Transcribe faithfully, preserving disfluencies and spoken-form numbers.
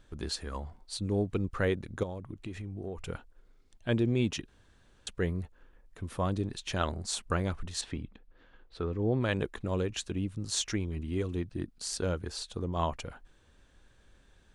of this hill, Saint Alban prayed that God would give him water, and immediately a spring, confined in its channel, sprang up at his feet, so that all men acknowledged that even the stream had yielded its service to the martyr.